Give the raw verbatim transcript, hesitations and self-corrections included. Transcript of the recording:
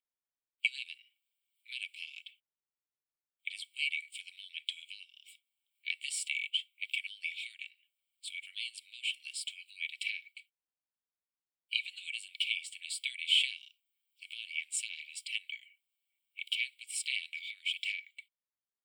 eleven. Metapod. It is waiting for the moment to evolve. At this stage, it can only harden, so it remains motionless to avoid attack. Even though it is encased in a sturdy shell, the body inside is tender. It can't withstand a harsh attack.